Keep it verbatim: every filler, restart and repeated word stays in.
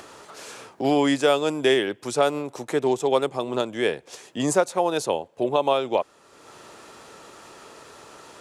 우 의장은 내일 부산 국회 도서관을 방문한 뒤에 인사 차원에서 봉하마을과